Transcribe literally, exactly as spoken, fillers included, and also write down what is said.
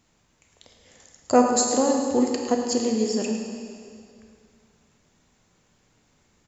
как устроен пульт от телевизора